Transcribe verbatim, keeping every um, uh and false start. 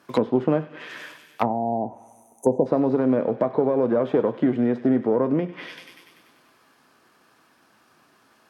slušné. A to sa samozrejme opakovalo ďalšie roky, už nie s tými pôrodmi.